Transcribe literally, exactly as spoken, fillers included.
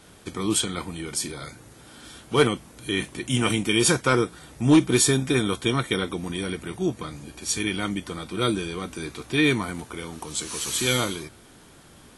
se produce en las universidades. Bueno, este, y nos interesa estar muy presentes en los temas que a la comunidad le preocupan, este, ser el ámbito natural de debate de estos temas. Hemos creado un consejo social.